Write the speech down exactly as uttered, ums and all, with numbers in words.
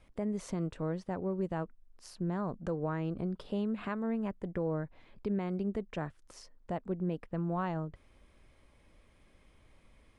Then the centaurs that were without smelled the wine and came hammering at the door, demanding the draughts that would make them wild.